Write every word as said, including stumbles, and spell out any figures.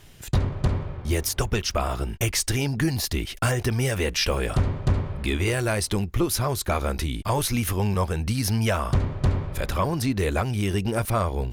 Jetzt doppelt sparen. Extrem günstig. Alte Mehrwertsteuer. Gewährleistung plus Hausgarantie. Auslieferung noch in diesem Jahr. Vertrauen Sie der langjährigen Erfahrung.